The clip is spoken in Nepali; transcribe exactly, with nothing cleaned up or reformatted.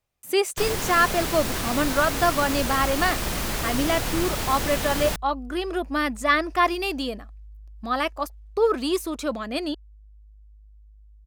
सिस्टिन चापेलको भ्रमण रद्द गर्ने बारेमा हामीलाई टुर अपरेटरले अग्रिम रूपमा जानकारी नै दिएन। मलाई कस्तो रिस उठ्यो भने नि।